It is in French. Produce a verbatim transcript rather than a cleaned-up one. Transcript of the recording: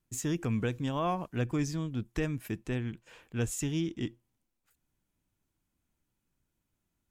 séries comme Black Mirror, la cohésion de thèmes fait-elle la série et